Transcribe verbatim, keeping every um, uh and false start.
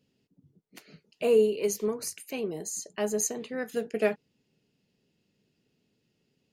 A is most famous as a center of the production